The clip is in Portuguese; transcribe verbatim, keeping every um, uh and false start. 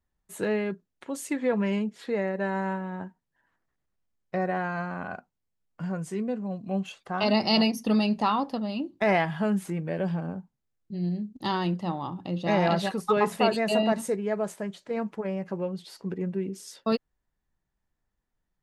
É, possivelmente era, era Hans Zimmer, vamos, vamos chutar? Era, era instrumental também? É, Hans Zimmer, aham. Hum. Ah, então, ó, é É, eu já, acho já é que os uma dois fazem essa parceria. parceria há bastante tempo, hein? Acabamos descobrindo isso.